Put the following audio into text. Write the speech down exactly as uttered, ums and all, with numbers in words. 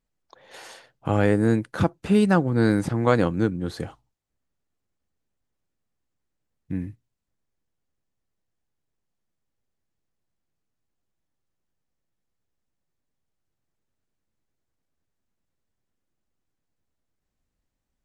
아, 얘는 카페인하고는 상관이 없는 음료수야. 음.